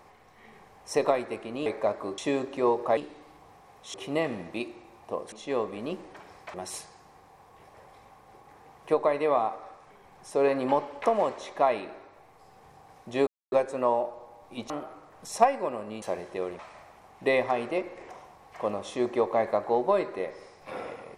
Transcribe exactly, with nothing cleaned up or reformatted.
世界的に改革宗教会記念日と日曜日にあります。教会ではそれに最も近いじゅうがつの一番最後の日にされており、礼拝でこの宗教改革を覚えて